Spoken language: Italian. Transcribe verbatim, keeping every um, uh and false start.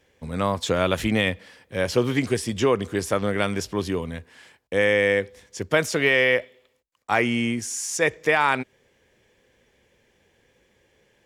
Come no? Cioè alla fine, eh, soprattutto in questi giorni in cui è stata una grande esplosione, eh, se penso che ai sette anni